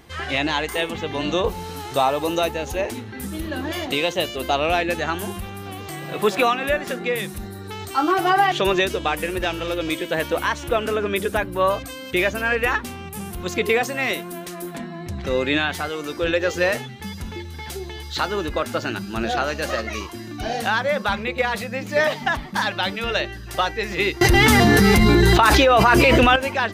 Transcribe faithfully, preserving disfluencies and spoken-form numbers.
এখানে আরেকটা বসে বন্ধু, তো আরো বন্ধু আইতে আছে, ঠিক আছে? তো তারাও আইলে দেখামো। ফুচকি অনেক সময় যেহেতু বার্থডের মধ্যে আমরা লোক মিঠু থাকে, তো আজকে আমরা লোক মিঠু থাকবো, ঠিক আছে না রিনা? ফুচকি ঠিক আছে নে? তো রিনা সাজুগুজু করে লেগেছে, সাজুগুজু করতেছে না, মানে সাজাইতেছে আর কি। আরে বাগনিকে আসি দিচ্ছে, আর বাগনি বলে পাতেছি ফাঁকি ও ফাঁকি তোমার দিকে